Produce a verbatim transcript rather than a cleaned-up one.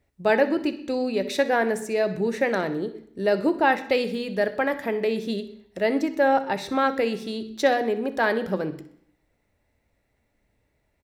बडगुतिट्टु यक्षगानस्य भूषणानि लघुकाष्ठैः, दर्पणखण्डैः, रञ्जित अश्माकैः च निर्मितानि भवन्ति।